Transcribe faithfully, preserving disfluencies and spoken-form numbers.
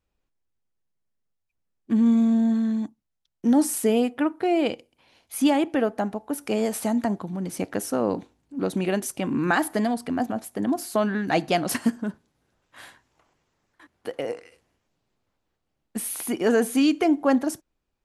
Mm, no sé, creo que sí hay, pero tampoco es que ellas sean tan comunes. Si acaso los migrantes que más tenemos, que más, más tenemos, son haitianos. Eh, sí, o sea, sí te encuentras